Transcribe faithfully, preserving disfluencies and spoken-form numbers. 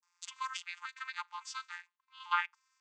Is the water speed limit coming up on Sunday? Like,